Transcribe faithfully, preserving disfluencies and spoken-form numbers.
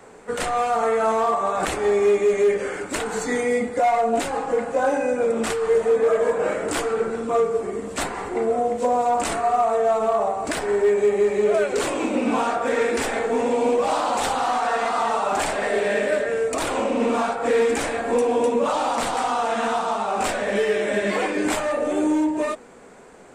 आया है खुशी का मकदर आया है उम्मत महबूब आया है उम्मत महबूब